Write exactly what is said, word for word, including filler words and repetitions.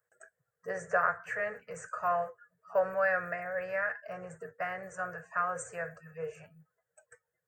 This doctrine is called homoeomeria and is depends on the fallacy of division.